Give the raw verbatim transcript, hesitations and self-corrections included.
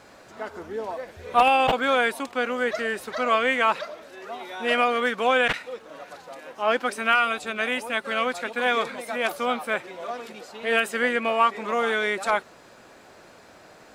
Kako je bilo? A, bilo je super, uvjeti su prva liga, nije moglo biti bolje, ali ipak se nadam da će na Risnjaku i na Lučka Trelu sijati sunce i da se vidimo u ovakvom broju ili čak